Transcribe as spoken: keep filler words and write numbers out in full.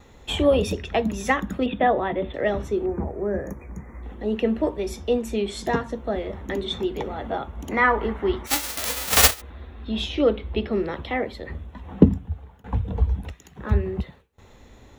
Sure, it's exactly spelled like this or else it will not work. And you can put this into starter player and just leave it like that. Now if we test it, you should become that character. And